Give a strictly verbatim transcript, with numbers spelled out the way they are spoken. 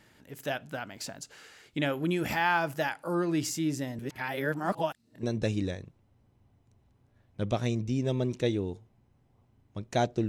if that that makes sense. You know, when you have that early season, ng dahilan na baka hindi naman kayo magkatuloy